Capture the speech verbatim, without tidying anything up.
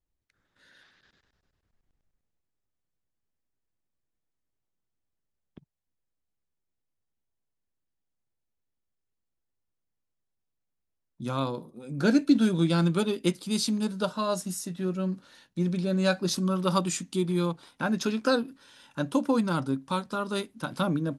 Ya garip bir duygu yani böyle etkileşimleri daha az hissediyorum. Birbirlerine yaklaşımları daha düşük geliyor. Yani çocuklar yani top oynardık parklarda ta- tamam yine